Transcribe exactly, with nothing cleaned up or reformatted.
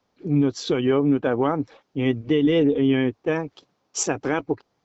ou notre soya ou notre avoine, il y a un délai, il y a un temps que ça prend pour